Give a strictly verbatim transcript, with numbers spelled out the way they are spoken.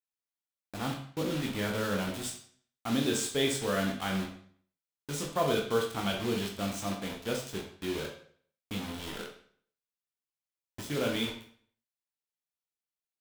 and I'm putting them together, and I'm just, I'm in this space where I'm, I'm, this is probably the first time I've really just done something just to do it in a year. You see what I mean?